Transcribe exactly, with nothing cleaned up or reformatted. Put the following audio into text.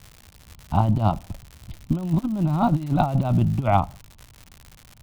آداب. من ضمن هذه الآداب الدعاء